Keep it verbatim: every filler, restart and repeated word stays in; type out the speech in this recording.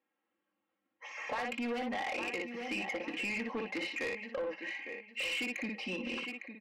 Saguenay is the seat of the judicial district of Chicoutimi.